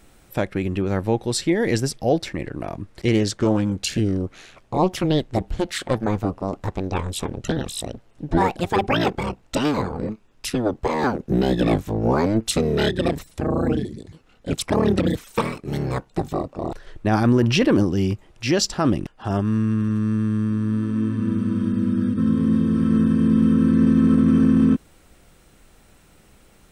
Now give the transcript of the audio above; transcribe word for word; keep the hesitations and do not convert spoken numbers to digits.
effect we can do with our vocals here is this alternator knob. It is going to alternate the pitch of my vocal up and down simultaneously. But if I bring it back down to about negative one to negative three, it's going to be fattening up the vocal. Now I'm legitimately just humming. Hum.